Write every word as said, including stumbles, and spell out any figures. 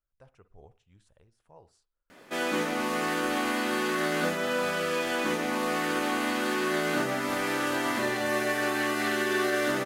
That report, you say, is false.